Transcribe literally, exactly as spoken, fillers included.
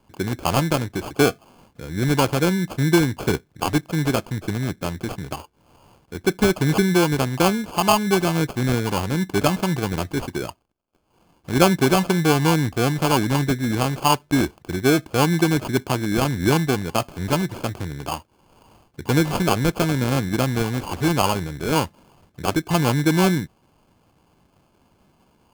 를 바란다는 뜻이고, 유니버설은 중도인크, 마비팅즈 같은 기능이 있다는 뜻입니다. 끝에 종신보험이란 건 사망보장을 기준으로 하는 보장성 보험이란 뜻이고요. 이런 보장성 보험은 보험사가 운영되기 위한 사업비, 그리고 보험금을 지급하기 위한 위험보험료가 굉장히 비싼 편입니다. 보내주신 안내장에는 이런 내용이 자세히 나와 있는데요. 납입한 원금은